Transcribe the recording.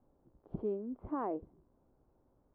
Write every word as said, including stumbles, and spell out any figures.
芹菜